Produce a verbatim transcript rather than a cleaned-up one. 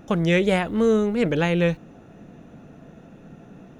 คนเยอะแยะมึงไม่เห็นเป็นไรเลย